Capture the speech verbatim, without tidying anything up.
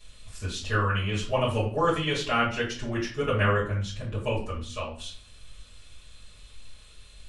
This tyranny is one of the worthiest objects to which good Americans can devote themselves.